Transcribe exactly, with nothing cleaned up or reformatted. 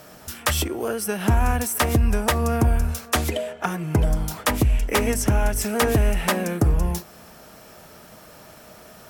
She was the hottest in the world. I know it's hard to let her go.